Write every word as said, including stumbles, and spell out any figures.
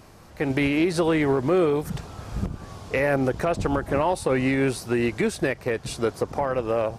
can be easily removed, and the customer can also use the gooseneck hitch that's a part of the